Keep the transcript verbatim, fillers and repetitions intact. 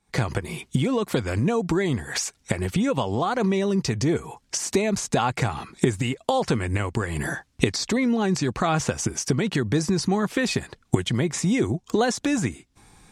Company. You look for the no-brainers. And if you have a lot of mailing to do, Stamps dot com is the ultimate no-brainer. It streamlines your processes to make your business more efficient, which makes you less busy.